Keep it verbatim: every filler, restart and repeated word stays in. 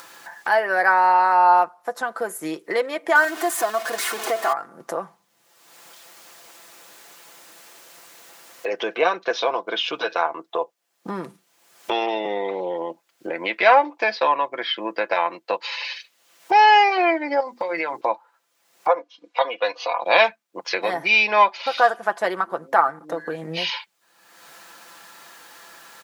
Allora, facciamo così. Le mie piante sono cresciute tanto. Le tue piante sono cresciute tanto. Mm. Mm, le mie piante sono cresciute tanto. Eh, vediamo un po', vediamo un po'. Fammi, fammi pensare, eh? Un secondino. Eh, qualcosa che faccia rima con tanto, quindi.